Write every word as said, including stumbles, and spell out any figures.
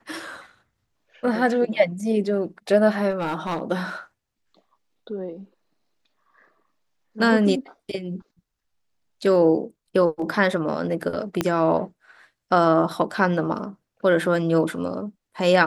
那他这个演技就真的还蛮好的。对，然后第那你嗯就有看什么那个比较呃好看的吗？或者说你有什么培养